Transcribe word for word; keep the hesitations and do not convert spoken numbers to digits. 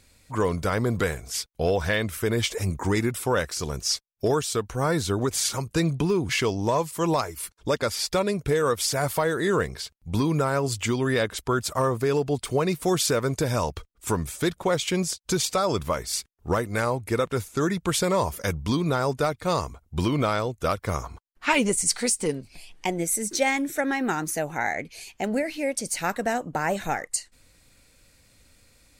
grown diamond bands, all hand-finished and graded for excellence. Or surprise her with something blue she'll love for life, like a stunning pair of sapphire earrings. Blue Nile's jewelry experts are available twenty-four seven to help, from fit questions to style advice. Right now, get up to thirty percent off at blue nile dot com. blue nile dot com. Hi, this is Kristen. And this is Jen from My Mom So Hard. And we're here to talk about By Heart.